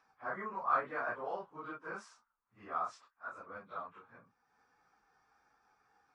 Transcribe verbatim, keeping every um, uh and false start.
"Have you no idea at all who did this?" he asked as I went down to him.